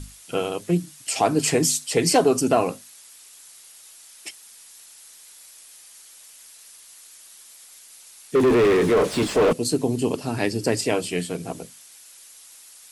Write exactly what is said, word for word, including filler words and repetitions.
呃被传的全全校都知道了。对对对，没有记错了，不是工作，他还是在校学生他们。